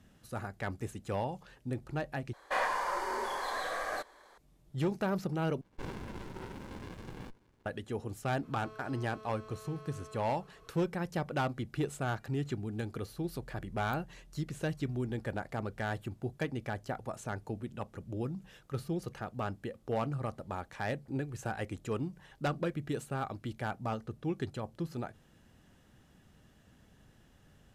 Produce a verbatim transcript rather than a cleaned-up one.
สหกรรมเทศจรหนึ่งផ្នែកឯកយោងតាមសំណើតែតេជោហ៊ុនសែនបានអនុញ្ញាតឲ្យក្រសួងទេសចរធ្វើការចាប់ផ្ដើមពិភាក្សាគ្នាជាមួយនឹងក្រសួងសុខាភិបាលជាពិសេសជាមួយនឹងគណៈកម្មការចំពោះកិច្ចនៃការចាក់វ៉ាក់សាំង កូវីដ ដប់ប្រាំបួន ក្រសួងស្ថាប័នពាក់ព័ន្ធរដ្ឋបាលខេត្តនិងវិស័យឯកជនដើម្បីពិភាក្សាអំពីការបើកទទួលកញ្ចប់ទស្សន